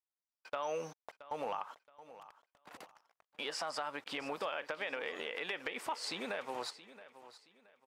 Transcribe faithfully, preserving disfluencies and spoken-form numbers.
Então, vamos lá. Vamos lá. E essas árvores aqui é muito... Tá vendo? Ele, ele é bem facinho, né? Facinho, né? Facinho, né?